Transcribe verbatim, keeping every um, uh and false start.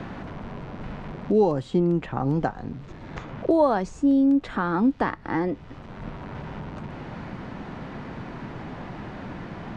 卧薪尝胆。卧薪尝胆。